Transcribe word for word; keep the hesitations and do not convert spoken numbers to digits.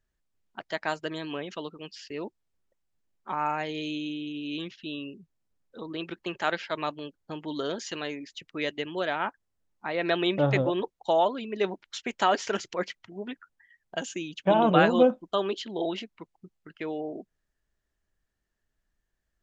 até a casa da minha mãe, falou o que aconteceu. Aí, enfim, eu lembro que tentaram chamar uma ambulância, mas, tipo, ia demorar. Aí a minha mãe me Aham. pegou no colo e me levou pro hospital de transporte público. Assim, tipo, num bairro Caramba! totalmente longe, por- porque eu